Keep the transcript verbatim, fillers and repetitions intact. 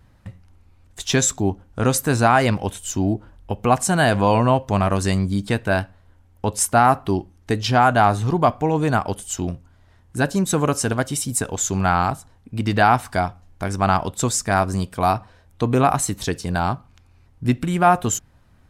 V Česku roste zájem otců o placené volno po narození dítěte. Od státu teď žádá zhruba polovina otců, zatímco v roce dva tisíce osmnáct, kdy dávka, takzvaná otcovská, vznikla, to byla asi třetina, vyplývá to z